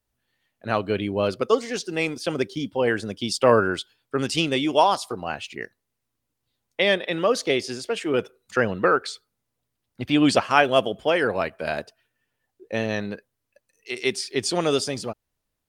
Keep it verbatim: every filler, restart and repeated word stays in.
and how good he was. But those are just to name some of the key players and the key starters from the team that you lost from last year. And in most cases, especially with Treylon Burks, if you lose a high-level player like that, and it's it's one of those things about